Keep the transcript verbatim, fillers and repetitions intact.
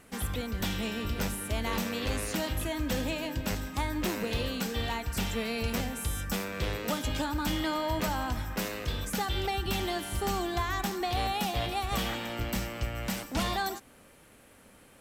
Been a miss, and I miss your tender hair and the way you like to dress. Won't you come on over? Stop making a fool out of me.